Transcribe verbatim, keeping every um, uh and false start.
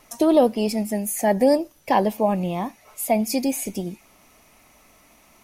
two locations in Southern California: Century City.